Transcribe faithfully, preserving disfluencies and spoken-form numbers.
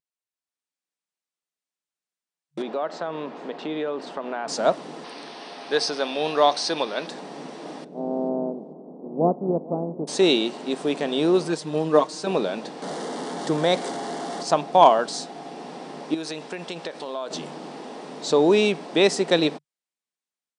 We got some materials from NASA. This is a moon rock simulant. What we are trying to see if we can use this moon rock simulant to make some parts using printing technology. So we basically